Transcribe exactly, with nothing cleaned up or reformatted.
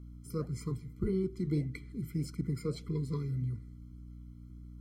That is something pretty big if he's keeping such a close eye on you.